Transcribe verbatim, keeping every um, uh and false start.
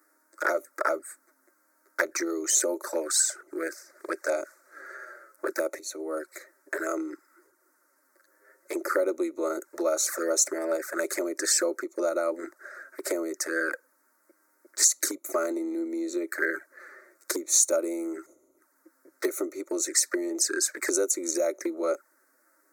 I've, I've, I drew so close with, with that, with that piece of work, and I'm incredibly blessed for the rest of my life, and I can't wait to show people that album. I can't wait to just keep finding new music or keep studying different people's experiences, because that's exactly what